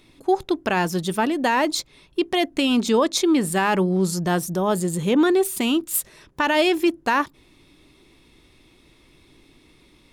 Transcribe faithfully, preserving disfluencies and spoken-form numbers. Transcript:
curto prazo de validade e pretende otimizar o uso das doses remanescentes para evitar